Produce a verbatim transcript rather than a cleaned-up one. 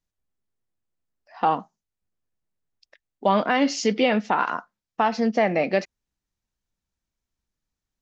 好，王安石变法发生在哪个？